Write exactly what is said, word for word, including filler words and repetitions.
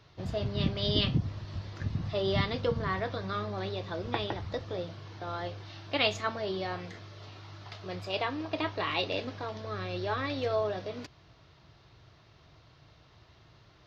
mình xem nha me. Thì nói chung là rất là ngon và bây giờ thử ngay lập tức liền. Rồi cái này xong thì mình sẽ đóng cái nắp lại để mất công ngoài gió nó vô là cái